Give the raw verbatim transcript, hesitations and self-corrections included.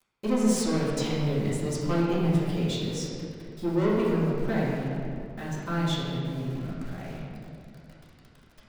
It is a sort of tenderness that is quite inefficacious. He will become a prey, as I should have been a prey.